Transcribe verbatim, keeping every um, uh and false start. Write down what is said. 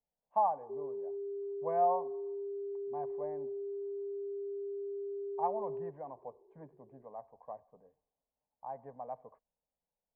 Hallelujah. Well, my friends, I want to give you an opportunity to give your life to Christ today. I gave my life to Christ.